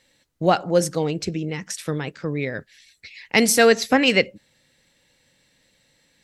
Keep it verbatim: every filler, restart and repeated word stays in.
what was going to be next for my career. And so it's funny that